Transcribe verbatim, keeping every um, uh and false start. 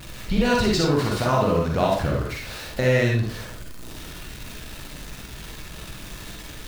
He now takes over for Faldo in the golf coverage. And